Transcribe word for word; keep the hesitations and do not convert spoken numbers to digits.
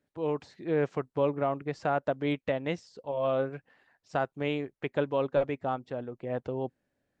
sports football ground के साथ अभी टेनिस और साथ में ही पिकल बॉल का भी काम चालू किया है, तो वो